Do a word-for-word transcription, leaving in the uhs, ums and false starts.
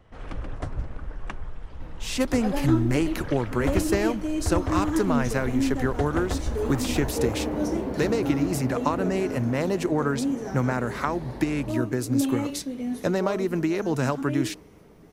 Shipping can make or break a sale, so optimize how you ship your orders with ShipStation. They make it easy to automate and manage orders no matter how big your business grows. And they might even be able to help reduce